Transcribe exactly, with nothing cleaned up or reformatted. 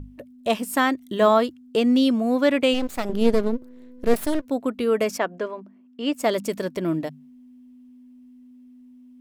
എഹ്സാൻ, ലോയ് എന്നീ മൂവരുടെയും സംഗീതവും റസൂൽ പൂക്കുട്ടിയുടെ ശബ്ദവും ഈ ചലച്ചിത്രത്തിനുണ്ട്.